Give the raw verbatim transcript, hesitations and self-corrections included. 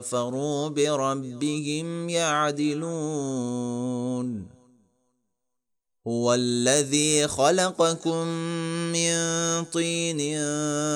كفروا بربهم يعدلون هو الذي خلقكم من طين